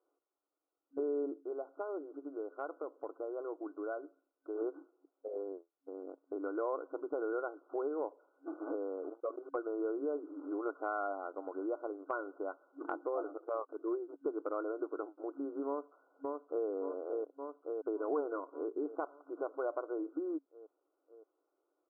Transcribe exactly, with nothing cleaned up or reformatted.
El, el asado es difícil de dejar porque hay algo cultural que es eh, eh, el olor, se empieza el olor al fuego, eh, un domingo al mediodía y, y uno ya como que viaja a la infancia, a todos los asados que tuviste, que probablemente fueron muchísimos, eh, eh, pero bueno, eh, esa quizás fue la parte difícil.